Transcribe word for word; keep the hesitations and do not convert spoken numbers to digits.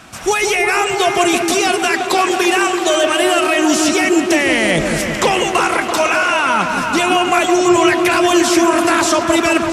Fue llegando por izquierda, combinando de manera reluciente con Barcolá. Llegó Mayuno, le clavó el zurdazo, primer